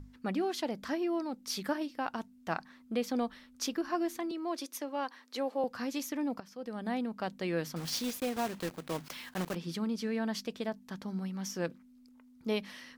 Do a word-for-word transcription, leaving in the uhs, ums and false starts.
まあ、両者で対応の違いがあった。でそのちぐはぐさにも実は情報を開示するのかそうではないのかというその恣意性があるということ、あのこれ非常に重要な指摘だったと思います。で